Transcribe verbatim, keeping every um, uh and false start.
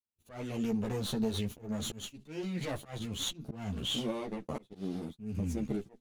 Fale a lembrança das informações que tem, já fazem uns cinco anos. Já, já faz. Uhum. Sempre